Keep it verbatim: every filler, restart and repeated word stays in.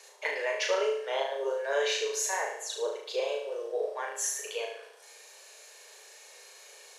And eventually, men will nourish your sons, where the game will once again.